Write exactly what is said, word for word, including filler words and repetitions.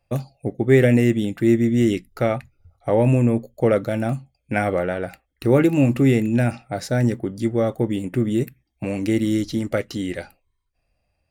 okubeera n'ebintu ebibye yekka awamu n'okukolagana n'abalala. Tewali muntu yenna asaanye kuggyibwako bintu bye mu ngeri y'ekimpatiira.